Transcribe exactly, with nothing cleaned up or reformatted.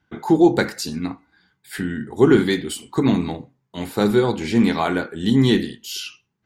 Kouropatkine fut relevé de son commandement en faveur du général Liniévitch.